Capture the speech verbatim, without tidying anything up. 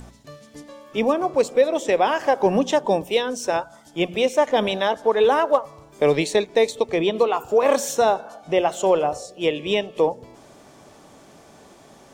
Y bueno, pues Pedro se baja con mucha confianza y empieza a caminar por el agua. Pero dice el texto que viendo la fuerza de las olas y el viento,